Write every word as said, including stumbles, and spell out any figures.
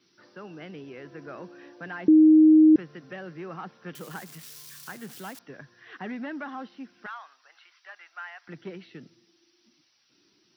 So many years ago, when I was at Bellevue Hospital, I just, I disliked her. I remember how she frowned when she studied my application.